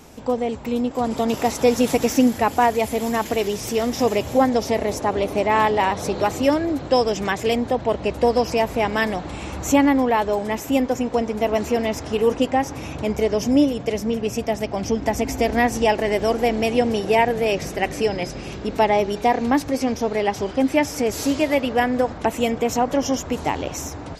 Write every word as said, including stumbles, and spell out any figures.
del clínico Antoni Castells dice que es incapaz de hacer una previsión sobre cuándo se restablecerá la situación. Todo es más lento porque todo se hace a mano. Se han anulado unas ciento cincuenta intervenciones quirúrgicas, entre dos mil y tres mil visitas de consultas externas y alrededor de medio millar de extracciones. Y para evitar más presión sobre las urgencias se sigue derivando pacientes a otros hospitales.